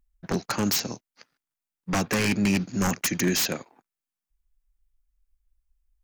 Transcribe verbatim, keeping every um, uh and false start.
counsel, but they need not to do so.